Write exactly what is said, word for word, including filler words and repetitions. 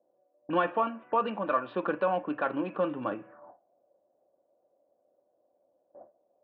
No iPhone, pode encontrar o seu cartão ao clicar no ícone do meio.